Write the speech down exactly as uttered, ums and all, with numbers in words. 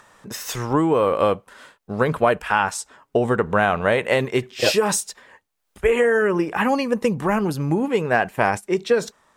threw a, a rink-wide pass over to Brown, right? And it yep. just barely, I don't even think Brown was moving that fast. It just